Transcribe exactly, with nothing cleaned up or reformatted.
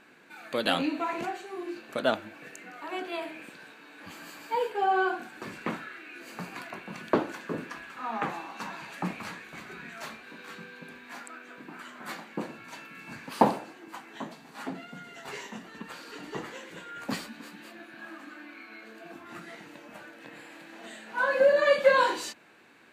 Put down. You bought your shoes. Put down. Right there. There you go.